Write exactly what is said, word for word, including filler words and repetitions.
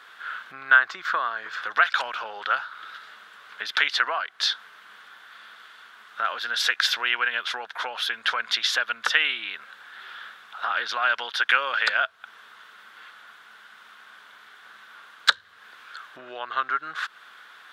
ninety-five. The record holder is Peter Wright. That was in a six three win against Rob Cross in twenty seventeen. That is liable to go here. one hundred and